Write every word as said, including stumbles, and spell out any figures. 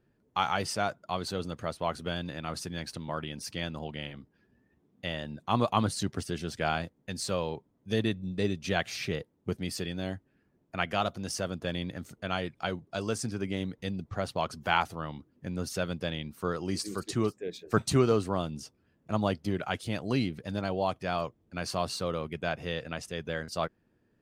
I, I sat, obviously I was in the press box, Ben, and I was sitting next to Marty and Scan the whole game. And I'm a, I'm a superstitious guy. And so they did, they did jack shit with me sitting there. And I got up in the seventh inning and, and I, I, I listened to the game in the press box bathroom in the seventh inning for at least for two, for two of those runs. And I'm like, dude, I can't leave. And then I walked out and I saw Soto get that hit and I stayed there and saw